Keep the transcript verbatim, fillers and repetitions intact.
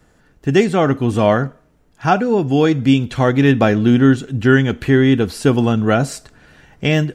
Today's articles are How to Avoid Being Targeted by Looters During a Period of Civil Unrest and